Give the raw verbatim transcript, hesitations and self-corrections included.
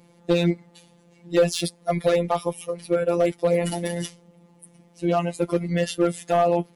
Um, yeah, it's just I'm playing Battlefront with a live player, and uh, to be honest, I couldn't miss with dialogue.